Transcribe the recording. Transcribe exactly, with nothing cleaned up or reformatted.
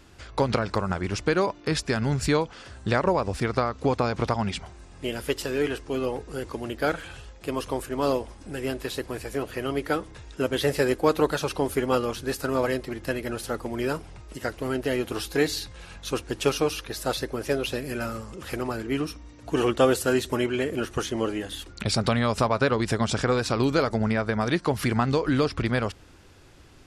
contra el coronavirus, pero este anuncio le ha robado cierta cuota de protagonismo. Y en la fecha de hoy les puedo eh, comunicar que hemos confirmado mediante secuenciación genómica la presencia de cuatro casos confirmados de esta nueva variante británica en nuestra comunidad y que actualmente hay otros tres sospechosos que está secuenciándose en la, el genoma del virus, cuyo resultado está disponible en los próximos días. Es Antonio Zapatero, viceconsejero de Salud de la Comunidad de Madrid, confirmando los primeros